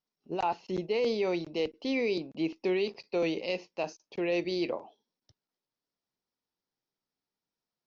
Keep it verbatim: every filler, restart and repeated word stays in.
La sidejoj de tiuj distriktoj estas Treviro.